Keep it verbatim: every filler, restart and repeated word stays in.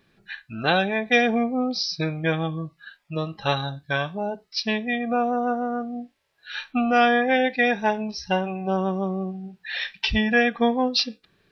나에게 웃으며 넌 다가왔지만 나에게 항상 넌 기대고 싶